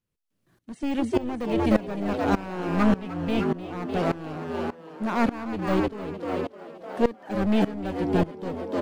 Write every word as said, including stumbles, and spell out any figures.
Masiro po mo dali tinaganak uh, mga bigbig ni atay uh, naaramid na ito. Kat aramihan na ito.